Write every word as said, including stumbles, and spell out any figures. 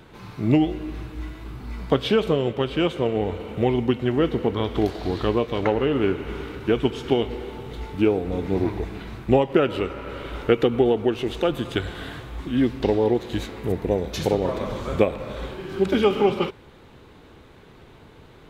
Ну, по-честному, по-честному, может быть, не в эту подготовку, а когда-то в Аврелии я тут сто делал на одну руку. Но опять же, это было больше в статике и проворотки, ну, право, права. Да. Ну ты сейчас просто